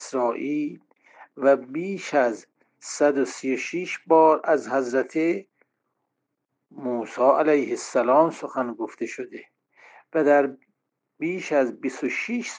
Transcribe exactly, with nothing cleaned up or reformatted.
اسرائیل و بیش از صد و سی و شش بار از حضرت موسی علیه السلام سخن گفته شده و در بیش از بیست و شش